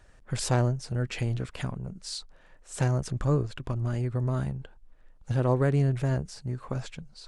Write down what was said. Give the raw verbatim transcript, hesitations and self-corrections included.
her silence and her change of countenance, silence imposed upon my eager mind, that had already in advance new questions.